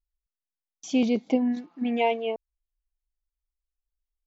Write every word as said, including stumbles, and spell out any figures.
Сири, ты меня не...